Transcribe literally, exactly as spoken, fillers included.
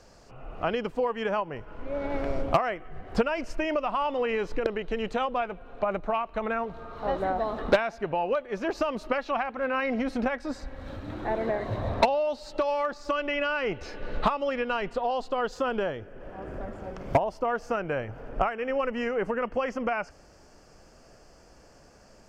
I need the four of you to help me. Yay. All right. Tonight's theme of the homily is going to be, can you tell by the by the prop coming out? Basketball. Basketball. What, is there something special happening tonight in Houston, Texas? I don't know. All-Star Sunday night. Homily tonight's All-Star Sunday. All-Star Sunday. All-Star Sunday. All right, any one of you, if we're going to play some basketball.